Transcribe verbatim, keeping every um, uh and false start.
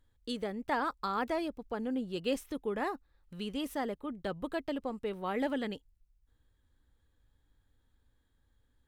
ఇదంతా ఆదాయపు పన్నును ఎగేస్తూ కూడా విదేశాలకు డబ్బు కట్టలు పంపే వాళ్ళ వల్లనే.